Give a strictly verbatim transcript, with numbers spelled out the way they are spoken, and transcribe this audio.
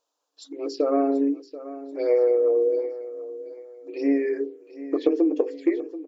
مثلا آه، اللي هي سورة المطففين.